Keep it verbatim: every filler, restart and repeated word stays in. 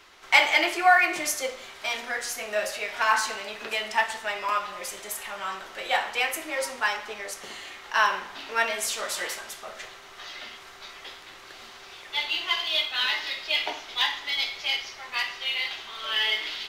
And, and if you are interested in purchasing those for your classroom, then you can get in touch with my mom and there's a discount on them. But yeah, Dancing Mirrors and Flying Fingers, um, one is short stories, one's poetry. Now, do you have any advice or tips, last minute tips for high students on